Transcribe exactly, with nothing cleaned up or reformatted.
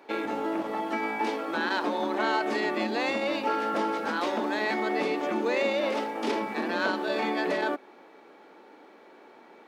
My own heart's a delay. I won't have my nature way, and I'm looking at